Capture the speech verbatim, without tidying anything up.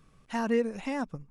How did it happen?